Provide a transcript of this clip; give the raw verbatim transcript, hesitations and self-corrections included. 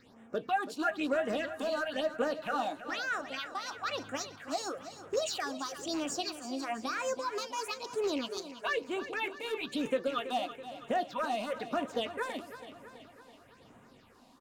But Bert's lucky red-haired fell out of that black car. Wow, Grandpa, what a great clue. You showed why senior citizens are valuable members of the community. I think my baby teeth are going back. That's why I had to punch that nurse.